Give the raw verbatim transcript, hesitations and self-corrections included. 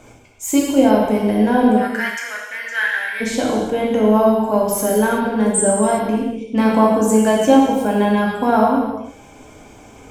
Siku ya wapendanao ni wakati wapenzi wanaonyesha upendo wao kwa usalamu na zawadi, na kwa kuzingatia kufanana kwao